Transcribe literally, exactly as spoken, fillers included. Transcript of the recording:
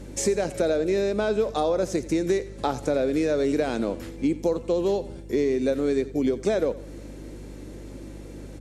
Era hasta la Avenida de Mayo, ahora se extiende hasta la Avenida Belgrano y por todo eh, la nueve de julio. Claro,